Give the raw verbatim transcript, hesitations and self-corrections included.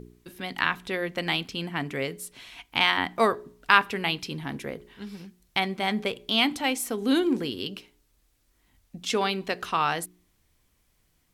movement after the nineteen hundreds, and or after nineteen hundred. Mm-hmm. And then the Anti-Saloon League joined the cause.